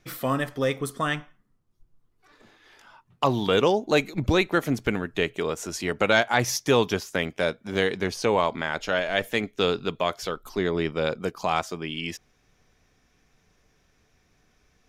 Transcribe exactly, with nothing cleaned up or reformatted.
fun if Blake was playing? A little. Like, Blake Griffin's been ridiculous this year, but I, I still just think that they're they're so outmatched. I, I think the, the Bucks are clearly the, the class of the East.